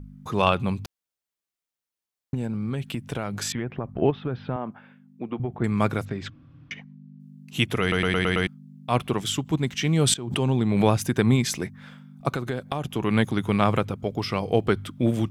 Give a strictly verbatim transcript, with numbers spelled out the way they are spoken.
hladnom meki trag svjetla posve sam u dubokoj magratejskoj kući. Hitro je Arturov suputnik činio se utonulim u vlastite misli, a kad ga je Artur u nekoliko navrata pokušao opet uvući